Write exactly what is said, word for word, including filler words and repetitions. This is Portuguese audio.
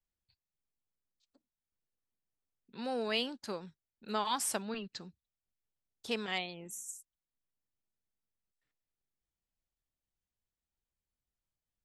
Muito. Nossa, muito. Que mais?